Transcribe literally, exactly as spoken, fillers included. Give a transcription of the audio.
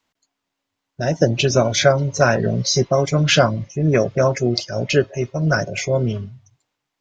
奶粉制造商在容器包装上均有标注调制配方奶的说明。